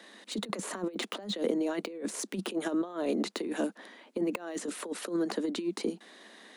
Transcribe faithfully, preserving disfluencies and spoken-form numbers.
She took a savage pleasure in the idea of speaking her mind to her in the guise of fulfillment of a duty.